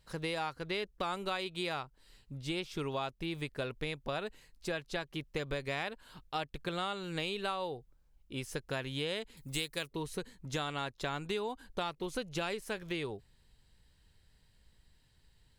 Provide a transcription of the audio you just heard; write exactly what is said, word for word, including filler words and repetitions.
आखदे-आखदे तंग आई गेआ जे शुरुआती विकल्पें पर चर्चा कीते बगैर अटकलां नेईं लाओ। इस करियै जेकर तुस जाना चांह्‌दे ओ तां तुस जाई सकदे ओ।